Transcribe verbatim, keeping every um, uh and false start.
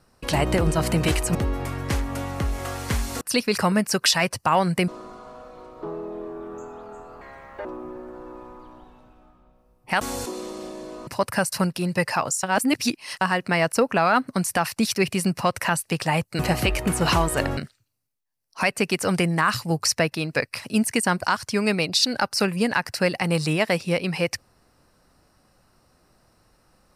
Begleite uns auf dem Weg zum... Herzlich willkommen zu Gescheit bauen, dem... Herz... Podcast von Genböck Haus. Rasnippi, Haltmeier-Zoglauer und darf dich durch diesen Podcast begleiten. Perfekten Zuhause. Heute geht es um den Nachwuchs bei Genböck. Insgesamt acht junge Menschen absolvieren aktuell eine Lehre hier im Head.